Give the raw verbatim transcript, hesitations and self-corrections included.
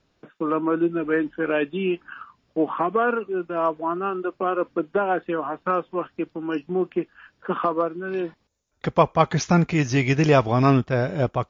خپل عملونه به انفرادي، خو خبر د افغانانو لپاره په دغه یو حساس وخت کې په مجموع کې ښه خبر نه دی. که په پاکستان کې زیږیدلي افغانانو ته